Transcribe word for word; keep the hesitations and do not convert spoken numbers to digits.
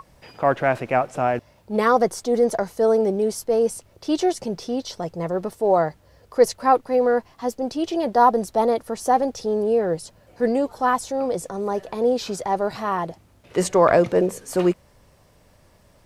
car traffic outside. Now that students are filling the new space, teachers can teach like never before. Chris Krautkramer has been teaching at Dobyns-Bennett for seventeen years. Her new classroom is unlike any she's ever had. This door opens so we